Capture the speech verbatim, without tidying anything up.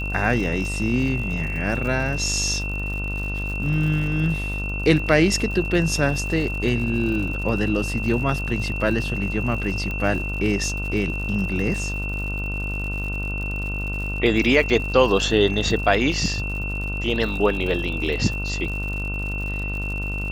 Ay, ahí sí, me agarras. Mm, el país que tú pensaste, el o de los idiomas principales o el idioma principal es el inglés. Te diría que todos en ese país tienen buen nivel de inglés, sí.